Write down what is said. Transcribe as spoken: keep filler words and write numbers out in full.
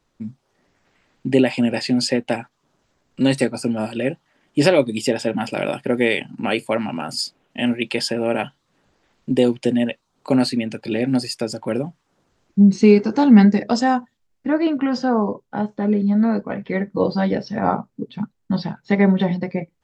de la generación Z no estoy acostumbrado a leer. Y es algo que quisiera hacer más, la verdad. Creo que no hay forma más enriquecedora de obtener conocimiento que leer. No sé si estás de acuerdo. Sí, totalmente. O sea, creo que incluso hasta leyendo de cualquier cosa, ya sea, pucha, no sé, sé que hay mucha gente que